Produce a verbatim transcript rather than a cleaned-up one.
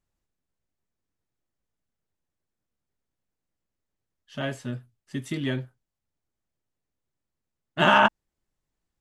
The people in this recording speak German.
Scheiße. Sizilien.